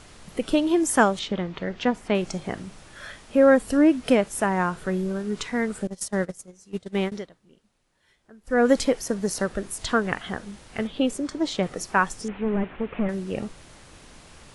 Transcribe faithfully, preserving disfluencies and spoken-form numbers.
If the king himself should enter, just say to him, 'Here are three gifts I offer you in return for the services you demanded of me,' and throw the tips of the serpent's tongue at him, and hasten to the ship as fast as your legs will carry you."